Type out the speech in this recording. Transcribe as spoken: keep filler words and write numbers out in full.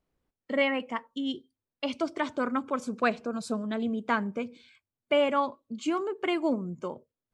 Rebeca, y estos trastornos, por supuesto, no son una limitante, pero yo me pregunto,